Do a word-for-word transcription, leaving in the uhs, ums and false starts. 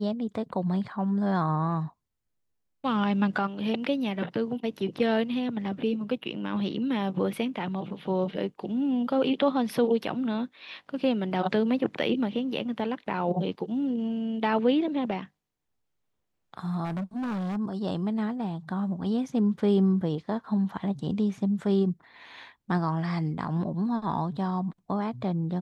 dám đi tới cùng hay không thôi à. Đúng rồi, mà còn thêm cái nhà đầu tư cũng phải chịu chơi nữa ha. Mình làm phim một cái chuyện mạo hiểm mà vừa sáng tạo một vừa vừa phải cũng có yếu tố hên xui trong nữa. Có khi mình đầu tư mấy chục tỷ mà khán giả người ta lắc đầu thì cũng đau ví lắm ha bà. Ờ đúng rồi á, bởi vậy mới nói là coi một cái vé xem phim Việt á không phải là chỉ đi xem phim mà còn là hành động ủng hộ cho một cái quá trình cho